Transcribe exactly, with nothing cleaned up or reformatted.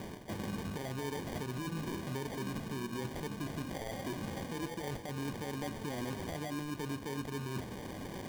per avere servizi borse di studio certificati per richiesta di informazione, pagamento di contributi.